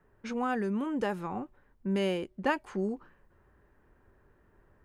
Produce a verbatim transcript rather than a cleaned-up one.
joint le monde d'avant, mais d'un coup,